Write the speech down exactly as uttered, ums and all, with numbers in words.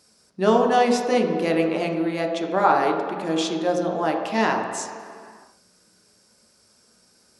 No nice thing getting angry at your bride because she doesn't like cats.